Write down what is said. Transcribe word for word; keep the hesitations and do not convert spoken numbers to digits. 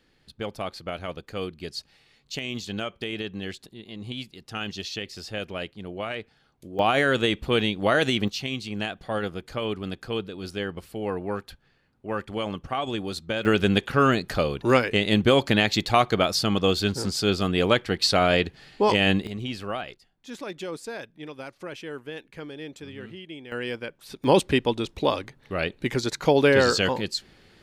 Bill talks about how the code gets changed and updated, and there's and he at times just shakes his head like, you know, why why are they putting why are they even changing that part of the code when the code that was there before worked worked well and probably was better than the current code. Right. And, and Bill can actually talk about some of those instances yeah. on the electric side, well, and and he's right. Just like Joe said, you know, that fresh air vent coming into the, mm-hmm. your heating area that most people just plug. Right. Because it's cold air. It's, air, it's